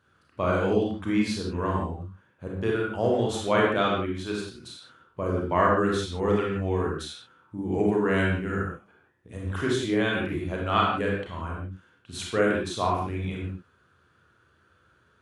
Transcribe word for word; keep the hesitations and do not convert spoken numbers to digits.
by old Greece and Rome had been almost wiped out of existence by the barbarous northern hordes who overran Europe, and Christianity had not yet time to spread its softening